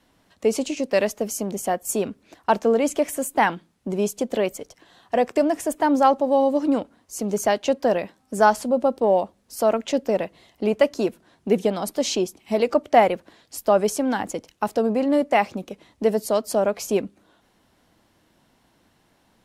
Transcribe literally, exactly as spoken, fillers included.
– тисяча чотириста вісімдесят сім, артилерійських систем – двісті тридцять, реактивних систем залпового вогню – сімдесят чотири, засоби ППО – сорок чотири, літаків – дев'яносто шість, гелікоптерів – сто вісімнадцять, автомобільної техніки – дев'ятсот сорок сім.